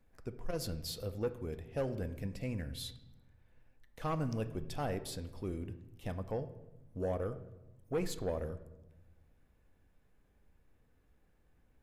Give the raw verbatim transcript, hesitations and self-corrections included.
the presence of liquid held in containers. Common liquid types include chemical, water, wastewater.